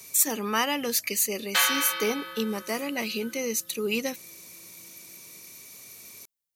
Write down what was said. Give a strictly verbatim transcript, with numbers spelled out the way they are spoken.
desarmar a los que se resisten y matar a la gente destruida.